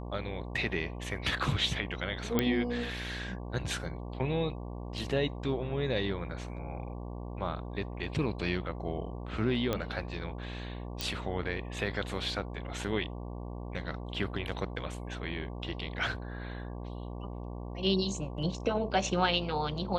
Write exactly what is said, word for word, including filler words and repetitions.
あの、手で選択をしたりとか、なんかそういう、なんですかね、この時代と思えないような、その、まあレ、レトロというか、こう、古いような感じの手法で生活をしたっていうのはすごい、なんか記憶に残ってますね、そういう経験が。あれですね、一昔前の日本